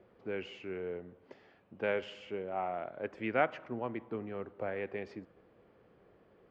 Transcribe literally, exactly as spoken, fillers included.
das, das atividades que no âmbito da União Europeia têm sido